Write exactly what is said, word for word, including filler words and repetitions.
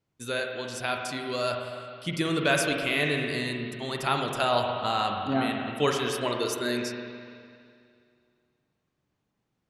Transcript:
Is that we'll just have to, uh, keep doing the best we can and and only time will tell. Um, I mean, Yeah. unfortunately, it's one of those things.